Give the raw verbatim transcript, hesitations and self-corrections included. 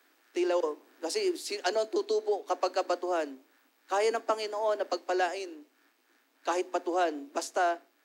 Tila, kasi ano ang tutubo kapag kabatuhan? Kaya ng Panginoon na pagpalain kahit batuhan. Basta